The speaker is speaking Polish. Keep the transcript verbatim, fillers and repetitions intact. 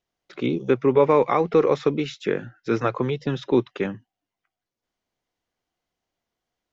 wypróbował autor osobiście, ze znakomitym skutkiem.